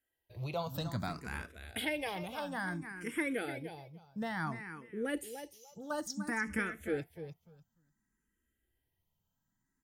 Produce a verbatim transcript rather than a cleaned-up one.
We don't think, don't about, think that. about that. Hang on, hang on, hang on, hang on. Hang on. Now, now let's let's let's back up for. for